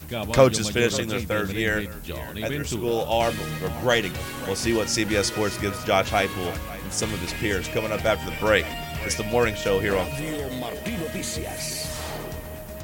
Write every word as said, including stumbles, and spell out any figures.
coaches finishing their third year at their school are, are grading. We'll see what C B S Sports gives Josh Heupel and some of his peers coming up after the break. It's the morning show here on